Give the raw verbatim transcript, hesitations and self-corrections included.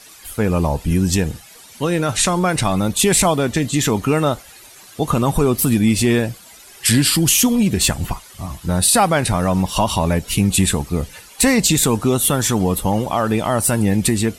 费了老鼻子劲了。所以呢，上半场呢介绍的这几首歌呢，我可能会有自己的一些直抒胸臆的想法啊。那下半场让我们好好来听几首歌，这几首歌算是我从二零二三年这些